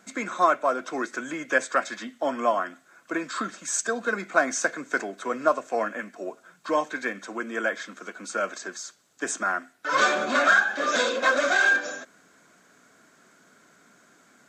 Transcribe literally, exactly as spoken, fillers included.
He's been hired by the Tories to lead their strategy online, but in truth he's still going to be playing second fiddle to another foreign import, drafted in to win the election for the Conservatives. This man.